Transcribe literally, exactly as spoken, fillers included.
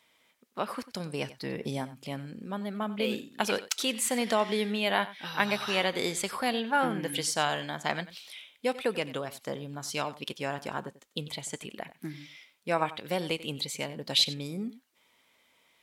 vad sjutton vet du egentligen? Man, man blir, alltså, kidsen idag blir ju mera engagerade i sig själva under frisörerna. Så här. Men jag pluggade då efter gymnasialt, vilket gör att jag hade ett intresse till det. Mm. Jag har varit väldigt intresserad av kemin.